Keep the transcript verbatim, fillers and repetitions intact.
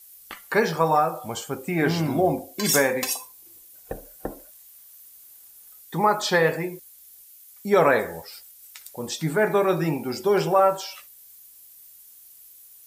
queijo ralado, umas fatias hum. de lombo ibérico, tomate cherry e orégãos. Quando estiver douradinho dos dois lados,